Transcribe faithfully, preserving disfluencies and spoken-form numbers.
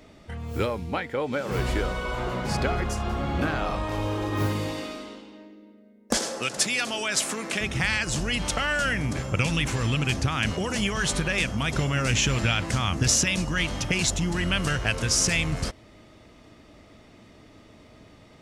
The Mike O'Mara Show starts now. The T M O S fruitcake has returned, but only for a limited time. Order yours today at mike o'mara show dot com. The same great taste you remember at the same price.